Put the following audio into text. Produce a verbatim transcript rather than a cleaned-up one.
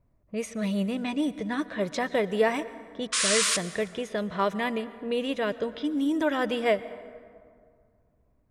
इस महीने मैंने इतना खर्चा कर दिया है कि कर्ज संकट की संभावना ने मेरी रातों की नींद उड़ा दी है।